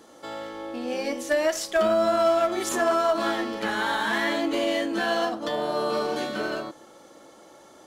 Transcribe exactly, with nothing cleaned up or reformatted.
It's a story so unkind in the Holy Book.